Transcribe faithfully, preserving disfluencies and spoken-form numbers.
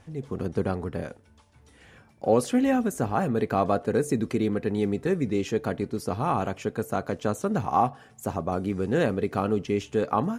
නිපුණ දොඩංගොඩ. ඕස්ට්‍රේලියාව සහ ඇමරිකාව අතර සිදු කිරීමට නියමිත විදේශ කටයුතු සහ ආරක්ෂක සාකච්ඡා සඳහා සහභාගී වන ඇමරිකානු ජ්‍යෙෂ්ඨ අමාත්‍ය